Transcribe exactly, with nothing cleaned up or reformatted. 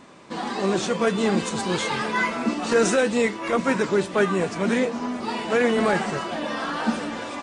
Он еще поднимется, слушай. Сейчас задние копыта хочешь поднять. Смотри, смотри внимательно.